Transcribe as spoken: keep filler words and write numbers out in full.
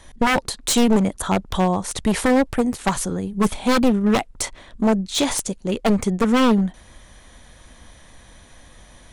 Not two minutes had passed before Prince Vasily, with head erect, majestically entered the room.